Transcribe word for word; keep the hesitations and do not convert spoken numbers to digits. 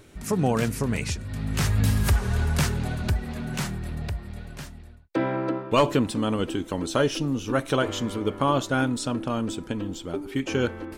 for more information. Welcome to Manawatu Conversations, recollections of the past and sometimes opinions about the future.